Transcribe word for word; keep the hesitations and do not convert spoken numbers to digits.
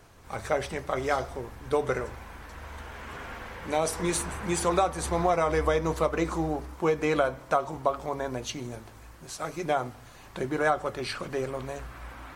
a kasnije pa jako dobro. Nas, mi, mi soldati smo morali v jednu fabriku poje delati, tako balkone načinjati. Svaki dan. To je bilo jako teško delo, ne.